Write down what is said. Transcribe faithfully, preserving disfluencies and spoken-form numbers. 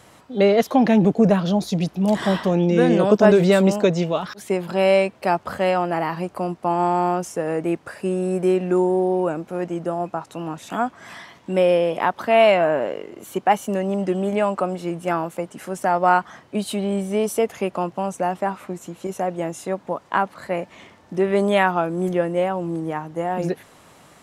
Mais est-ce qu'on gagne beaucoup d'argent subitement quand on, est, ben non, quand on devient Miss Côte d'Ivoire? C'est vrai qu'après, on a la récompense, euh, des prix, des lots, un peu des dons partout, machin. Mais après, euh, c'est pas synonyme de millions, comme j'ai dit, en fait. Il faut savoir utiliser cette récompense-là, faire fructifier ça, bien sûr, pour après devenir millionnaire ou milliardaire.